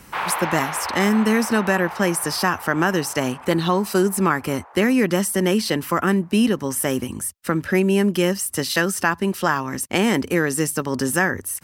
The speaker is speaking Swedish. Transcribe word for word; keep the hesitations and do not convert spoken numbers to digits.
It's the best, and there's no better place to shop for Mother's Day than Whole Foods Market. They're your destination for unbeatable savings, from premium gifts to show-stopping flowers and irresistible desserts.